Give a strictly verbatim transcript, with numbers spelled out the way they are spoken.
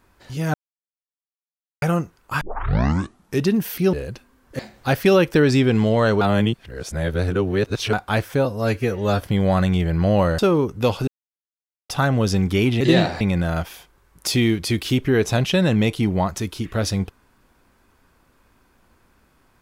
Yeah. I don't... I, it didn't feel it. I feel like there was even more I would never hit a with. I felt like it left me wanting even more. So the time was engaging yeah. enough to to keep your attention and make you want to keep pressing